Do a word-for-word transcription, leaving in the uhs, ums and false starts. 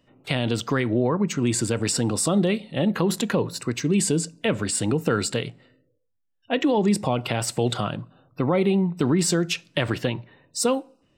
Canada's Great War, which releases every single Sunday, and Coast to Coast, which releases every single Thursday. I do all these podcasts full-time. The writing, the research, everything. So,